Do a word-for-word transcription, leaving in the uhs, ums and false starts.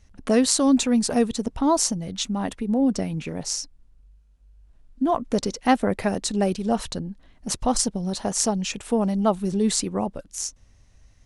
but those saunterings over to the parsonage might be more dangerous. Not that it ever occurred to Lady Lufton as possible that her son should fall in love with Lucy Roberts.